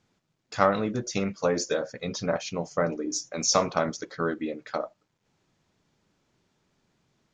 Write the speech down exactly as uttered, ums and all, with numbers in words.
Currently the team plays there for international friendlies and sometimes the Caribbean Cup.